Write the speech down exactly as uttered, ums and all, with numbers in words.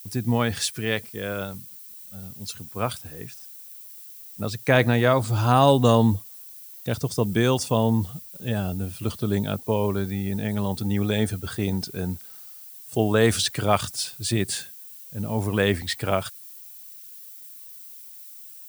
wat dit mooie gesprek uh, uh, ons gebracht heeft. En als ik kijk naar jouw verhaal, dan krijg ik toch dat beeld van ja, de vluchteling uit Polen die in Engeland een nieuw leven begint en vol levenskracht zit en overlevingskracht.